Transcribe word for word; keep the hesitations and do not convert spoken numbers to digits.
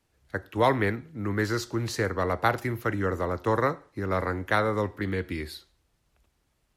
Actualment només es conserva la part inferior de la torre i l'arrencada del primer pis.